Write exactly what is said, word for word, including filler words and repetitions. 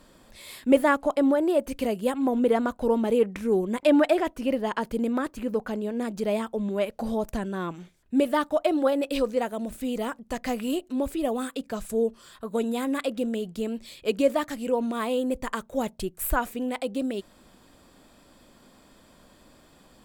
Mithako imwe ni itikiragia maumira makorwo mari draw na imwe igatigirira ati ni matigithukanio na njira ya umwe kuhotana. Mithako imwe ni ihuthiraga mubira takagi, mubira wa ikafu, gonya na ingi mingi igithakagirwo mai-ini ta aquatic, surfing na ingi mingi.